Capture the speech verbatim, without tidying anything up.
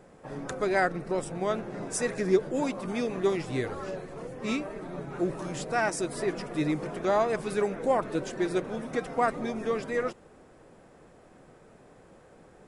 Pagar no próximo ano cerca de oito mil milhões de euros. E o que está a ser discutido em Portugal é fazer um corte da despesa pública de quatro mil milhões de euros.